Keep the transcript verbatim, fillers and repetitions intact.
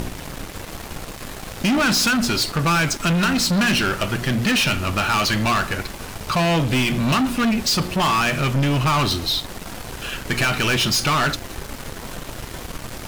The U S Census provides a nice measure of the condition of the housing market, called the monthly supply of new houses. The calculation starts